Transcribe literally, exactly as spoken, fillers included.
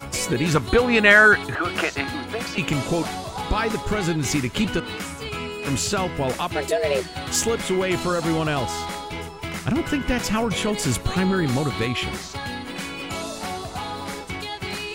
that he's a billionaire who, can, who thinks he can, quote, buy the presidency to keep the himself while opportunity slips away for everyone else. I don't think that's Howard Schultz's primary motivation.